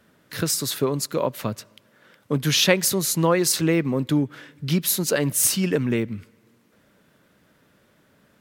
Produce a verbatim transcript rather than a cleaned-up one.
Christus für uns geopfert. Und du schenkst uns neues Leben und du gibst uns ein Ziel im Leben.